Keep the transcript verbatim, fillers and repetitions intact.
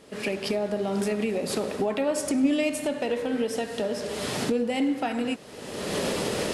The trachea, the lungs, everywhere. So whatever stimulates the peripheral receptors will then finally